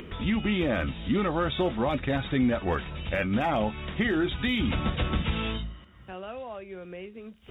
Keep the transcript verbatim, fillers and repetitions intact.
U B N, Universal Broadcasting Network. And now, here's Dee. Hello, all you amazing